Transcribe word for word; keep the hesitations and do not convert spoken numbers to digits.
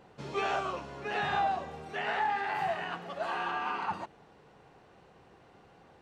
Bill! Bill! Bill!